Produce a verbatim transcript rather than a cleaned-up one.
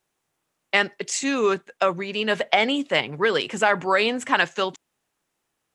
and to a reading of anything really, because our brains kind of filter